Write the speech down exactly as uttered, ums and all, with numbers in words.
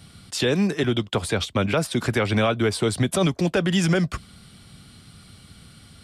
tiennent. Et le docteur Serge Madjas, secrétaire général de S O S Médecins, ne comptabilise même plus